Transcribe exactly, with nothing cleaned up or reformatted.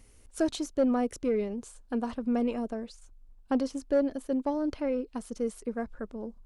Such has been my experience, and that of many others, and it has been as involuntary as it is irreparable.